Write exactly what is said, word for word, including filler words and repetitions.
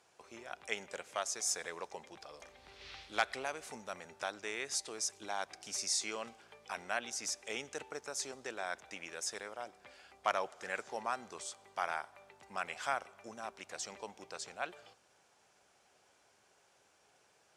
e interfaces cerebro-computador. La clave fundamental de esto es la adquisición, análisis e interpretación de la actividad cerebral para obtener comandos para manejar una aplicación computacional